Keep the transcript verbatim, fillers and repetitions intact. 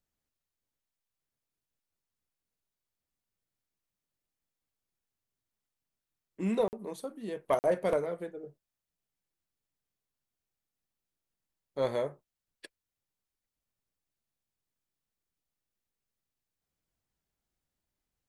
Não, não sabia. Pará e Paraná vem também. Aham.